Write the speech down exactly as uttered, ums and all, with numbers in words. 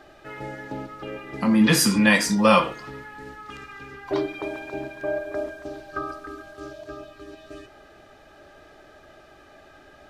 I mean, this is next level.